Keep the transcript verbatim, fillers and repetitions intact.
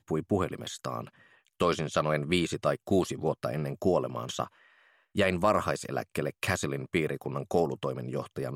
riippui puhelimestaan, toisin sanoen viisi tai kuusi vuotta ennen kuolemaansa, jäin varhaiseläkkeelle Castlein piirikunnan koulutoimenjohtajan